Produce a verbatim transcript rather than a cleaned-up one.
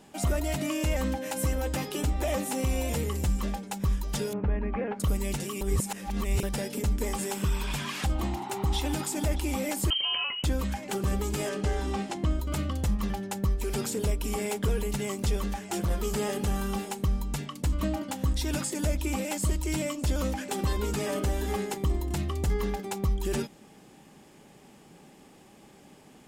Kwenye D M siwataki mpenzi. Too many girls kwenye D Ms siwataki mpenzi. She looks like Yesu tunaminyana. You looks like a golden angel tunaminyana. She looks like a city angel tunaminyana.